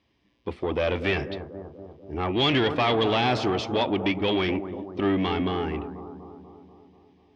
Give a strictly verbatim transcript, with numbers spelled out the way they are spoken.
before that event. And I wonder if I were Lazarus, what would be going through my mind.